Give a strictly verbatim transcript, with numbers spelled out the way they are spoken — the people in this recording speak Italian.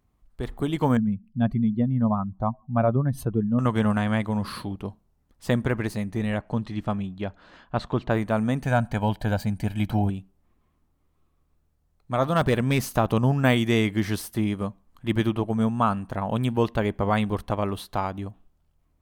Per quelli come me, nati negli anni novanta, Maradona è stato il nonno che non hai mai conosciuto, sempre presente nei racconti di famiglia, ascoltati talmente tante volte da sentirli tuoi. Maradona per me è stato non hai idee che c'è Steve, ripetuto come un mantra ogni volta che papà mi portava allo stadio.